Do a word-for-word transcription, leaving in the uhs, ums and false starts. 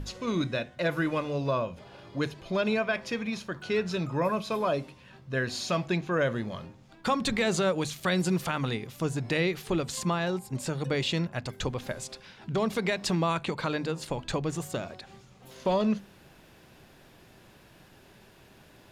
It's food that everyone will love. With plenty of activities for kids and grown-ups alike, there's something for everyone. Come together with friends and family for the day full of smiles and celebration at Oktoberfest. Don't forget to mark your calendars for October the third. Fun,